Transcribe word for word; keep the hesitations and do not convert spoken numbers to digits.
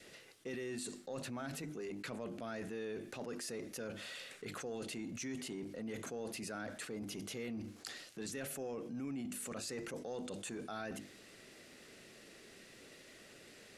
it is automatically covered by the Public Sector Equality Duty in the Equalities Act twenty ten. There is therefore no need for a separate order to add